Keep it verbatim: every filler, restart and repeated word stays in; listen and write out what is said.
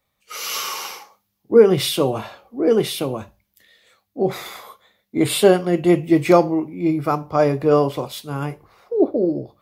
Really sore, really sore. Oof, you certainly did your job, you vampire girls, last night. Ooh.